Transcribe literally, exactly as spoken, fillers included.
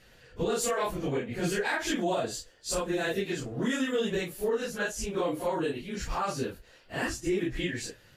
But let's start off with the win, because there actually was something I think is really, really big for this Mets team going forward and a huge positive, and that's David Peterson.